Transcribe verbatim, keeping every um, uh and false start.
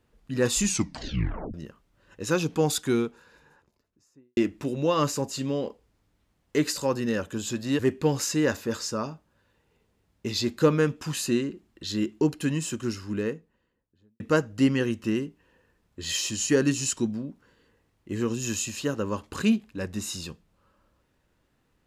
Il a su se dire. Et ça, je pense que c'est pour moi un sentiment extraordinaire que de se dire, j'avais pensé à faire ça et j'ai quand même poussé, j'ai obtenu ce que je voulais, je n'ai pas démérité, je suis allé jusqu'au bout et aujourd'hui je suis fier d'avoir pris la décision.